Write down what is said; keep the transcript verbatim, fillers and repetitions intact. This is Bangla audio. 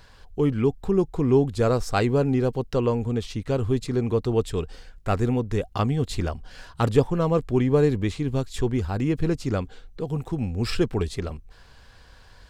ওই লক্ষ লক্ষ লোক যারা সাইবার নিরাপত্তা লঙ্ঘনের শিকার হয়েছিলেন গত বছর, তাদের মধ্যে আমিও ছিলাম, আর যখন আমার পরিবারের বেশিরভাগ ছবি হারিয়ে ফেলেছিলাম তখন খুব মুষড়ে পড়েছিলাম।